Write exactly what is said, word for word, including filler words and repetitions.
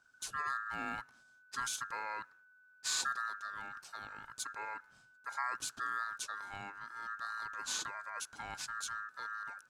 Tonight, just about sitting at the old corner. It's about the hard experience at home and the sawdust portions and, and